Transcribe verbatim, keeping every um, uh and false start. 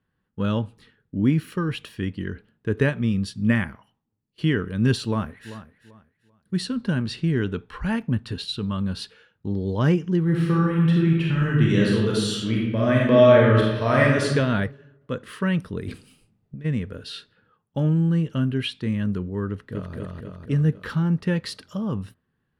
Well, we first figure that that means now, here in this life. We sometimes hear the pragmatists among us lightly referring to eternity as the sweet by and by or as pie in the sky, but frankly, many of us only understand the Word of God in the context of